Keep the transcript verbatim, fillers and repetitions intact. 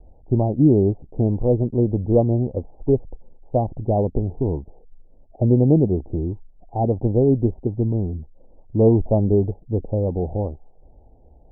To my ears came presently the drumming of swift, soft-galloping hooves, and in a minute or two, out of the very disk of the moon, low thundered the terrible horse.